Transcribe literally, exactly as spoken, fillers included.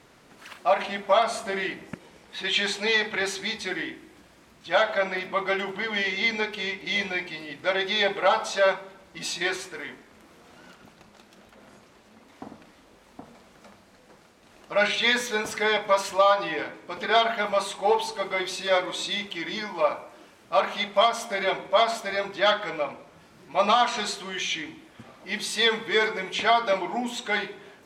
архипастыри, всечестные пресвитери, дьяконы, боголюбивые иноки и инокини, дорогие братья и сестры. Рождественское послание патриарха Московского и всея Руси Кирилла архипастырям, пастырям, диаконам, монашествующим и всем верным чадам русской